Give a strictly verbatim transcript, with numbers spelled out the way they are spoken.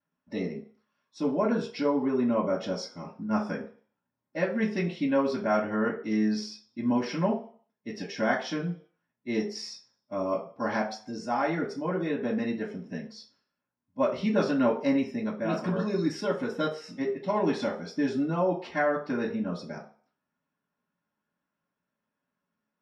Dating. So what does Joe really know about Jessica? Nothing. Everything he knows about her is emotional, it's attraction, it's uh, perhaps desire, it's motivated by many different things. But he doesn't know anything about her. It's completely surface. That's it, it, totally surface. There's no character that he knows about.